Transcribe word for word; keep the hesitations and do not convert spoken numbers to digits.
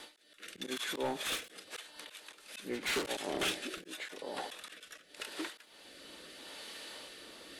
neutral, neutral, neutral.